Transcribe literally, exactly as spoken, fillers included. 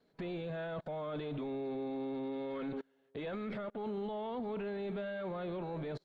فيها خالدون يمحق الله الربا ويربي